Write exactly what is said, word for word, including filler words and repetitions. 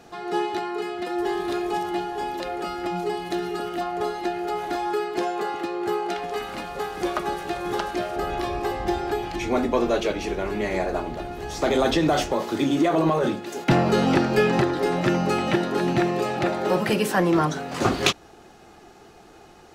Quanti potete da già ricercare non ne hai da montare. Sta che la gente ha sporco, che gli diavolo maledetto. Ma perché che fanno i male?